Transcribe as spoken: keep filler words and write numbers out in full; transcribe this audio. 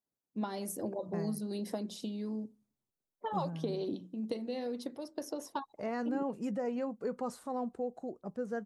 mas o É. abuso infantil tá Aham. ok, entendeu? Tipo, as pessoas falam. É, não, e daí eu, eu posso falar um pouco, apesar